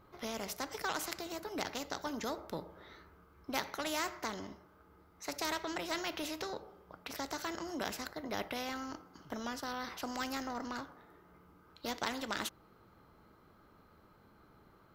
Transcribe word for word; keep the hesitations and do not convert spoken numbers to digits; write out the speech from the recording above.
beres. Tapi kalau sakitnya itu ndak ketok kon jopo, ndak kelihatan. Secara pemeriksaan medis itu dikatakan oh ndak sakit, ndak ada yang bermasalah, semuanya normal. Ya paling cuma